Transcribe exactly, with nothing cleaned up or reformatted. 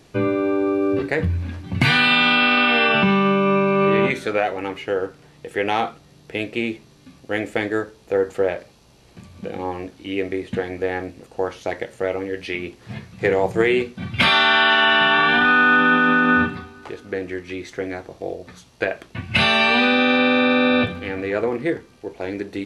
Okay? You're used to that one, I'm sure. If you're not, pinky, ring finger, third fret on E and B string, then of course second fret on your G. Hit all three. Just bend your G string up a whole step. And the other one here, we're playing the D.